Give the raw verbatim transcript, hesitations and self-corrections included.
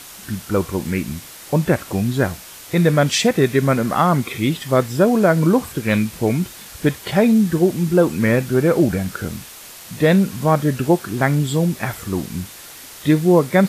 blieb Blautrot mieten. Und dat ging so. In der Manschette, die man im Arm kriegt, ward so lang Luft reinpumpt, bis kein Dropen Blut mehr durch der Odern kommt. Denn war der Druck langsam erflogen. Der war ganz